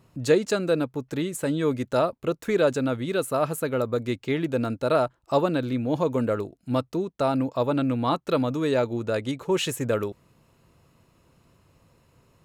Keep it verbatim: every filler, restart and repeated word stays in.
ಜೈಚಂದನ ಪುತ್ರಿ ಸಂಯೋಗಿತಾ ಪೃಥ್ವಿರಾಜನ ವೀರಸಾಹಸಗಳ ಬಗ್ಗೆ ಕೇಳಿದ ನಂತರ ಅವನಲ್ಲಿ ಮೋಹಗೊಂಡಳು ಮತ್ತು ತಾನು ಅವನನ್ನು ಮಾತ್ರ ಮದುವೆಯಾಗುವುದಾಗಿ ಘೋಷಿಸಿದಳು.